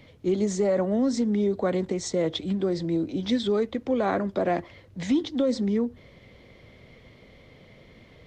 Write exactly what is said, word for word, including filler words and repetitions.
Eles eram onze mil e quarenta e sete em dois mil e dezoito e pularam para vinte e dois mil